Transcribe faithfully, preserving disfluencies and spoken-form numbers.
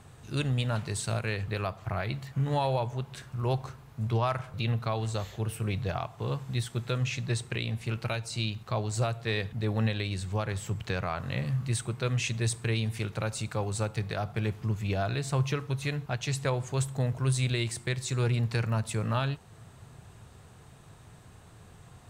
în mina de sare de la Pride nu au avut loc doar din cauza cursului de apă. Discutăm și despre infiltrații cauzate de unele izvoare subterane, discutăm și despre infiltrații cauzate de apele pluviale, sau cel puțin acestea au fost concluziile experților internaționali.